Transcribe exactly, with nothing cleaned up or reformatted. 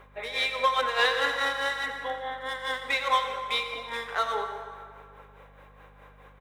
ظننتم بربكم أرض